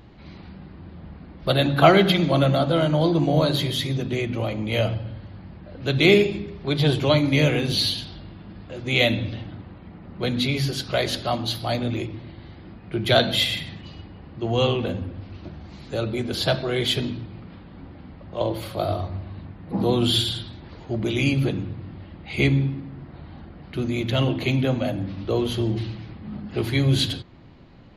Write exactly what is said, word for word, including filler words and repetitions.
but encouraging one another, and all the more as you see the day drawing near. The day which is drawing near is the end, when Jesus Christ comes finally to judge the world, and there'll be the separation of uh, those who believe in Him to the eternal kingdom and those who refused